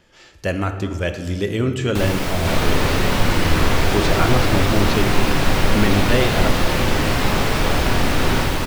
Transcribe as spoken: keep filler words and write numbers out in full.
Danmark, det kunne være det lille eventyrland, og H C Andersen og sådan nogle ting. Men i dag er der